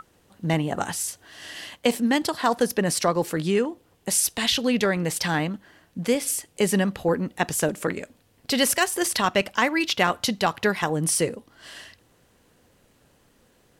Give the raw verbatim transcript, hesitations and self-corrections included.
many of us. If mental health has been a struggle for you, especially during this time, this is an important episode for you. To discuss this topic, I reached out to Doctor Helen Sue.